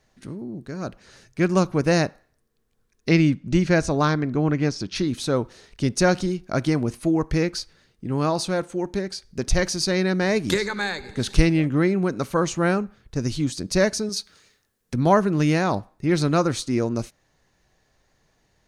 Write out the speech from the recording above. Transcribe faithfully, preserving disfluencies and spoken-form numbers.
Oh, God. Good luck with that. Any defensive lineman going against the Chiefs. So Kentucky, again, with four picks. You know who also had four picks? The Texas A and M Aggies. Giga Maggies. Because Kenyon Green went in the first round to the Houston Texans. DeMarvin Leal, here's another steal in the